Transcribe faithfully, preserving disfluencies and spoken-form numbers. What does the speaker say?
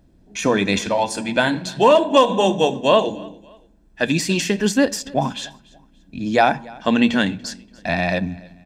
Surely they should also be banned. Whoa, whoa, whoa, whoa, whoa. Have you seen Schindler's List? What? Yeah. How many times? Um,